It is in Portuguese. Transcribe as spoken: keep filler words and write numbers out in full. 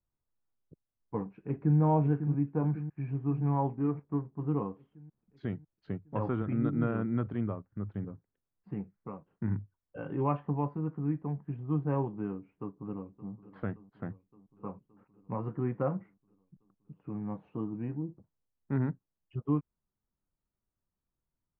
Pronto, é que nós acreditamos que Jesus não é o Deus Todo-Poderoso. Sim, sim. É Ou o seja, Filho na, de na, Deus. na Trindade, na Trindade. Sim, pronto. Uhum. Eh, Eu acho que vocês acreditam que Jesus é o Deus Todo-Poderoso, não é? Sim, sim. Pronto. Nós acreditamos, segundo o nosso estudo de Bíblia, Uhum. Jesus